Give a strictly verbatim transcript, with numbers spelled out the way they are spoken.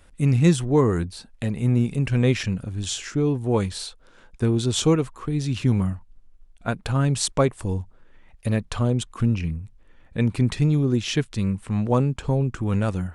In his words and in the intonation of his shrill voice there was a sort of crazy humor, at times spiteful and at times cringing, and continually shifting from one tone to another.